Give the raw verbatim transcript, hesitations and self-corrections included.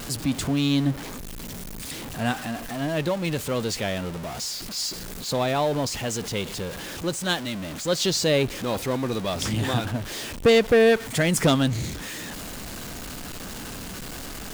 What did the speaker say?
between, and I, and, and I don't mean to throw this guy under the bus, so I almost hesitate to, let's not name names. Let's just say. No, throw him under the bus. Yeah. Come on. Beep, beep. Train's coming.